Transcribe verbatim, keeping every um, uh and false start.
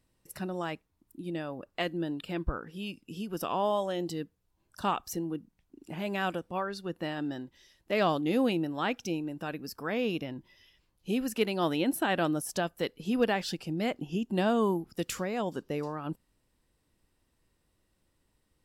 It's kind of like, you know, Edmund Kemper. He he was all into cops and would hang out at bars with them, and they all knew him and liked him and thought he was great. And he was getting all the insight on the stuff that he would actually commit, and he'd know the trail that they were on.